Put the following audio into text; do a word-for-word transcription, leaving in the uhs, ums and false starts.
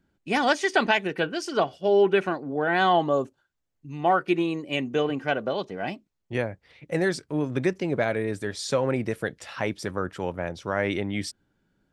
Yeah, let's just unpack this, because this is a whole different realm of marketing and building credibility, right? Yeah. And there's, well, the good thing about it is there's so many different types of virtual events, right? And you